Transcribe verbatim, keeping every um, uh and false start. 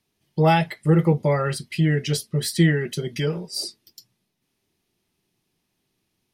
Black vertical bars appear just posterior to the gills.